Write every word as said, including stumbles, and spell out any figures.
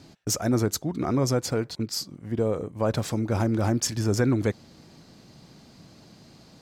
ist einerseits gut und andererseits halt uns wieder weiter vom geheimen Geheimziel dieser Sendung weg.